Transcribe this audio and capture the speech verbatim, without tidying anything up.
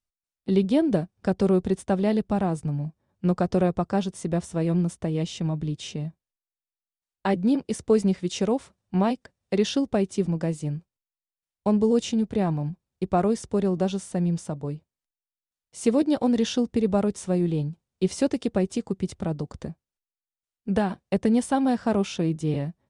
Легенда, которую представляли по-разному, но которая покажет себя в своем настоящем обличье. Одним из поздних вечеров Майк решил пойти в магазин. Он был очень упрямым и порой спорил даже с самим собой. Сегодня он решил перебороть свою лень и все-таки пойти купить продукты. Да, это не самая хорошая идея,